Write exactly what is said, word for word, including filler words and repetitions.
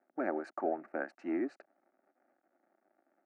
Where was corn first used?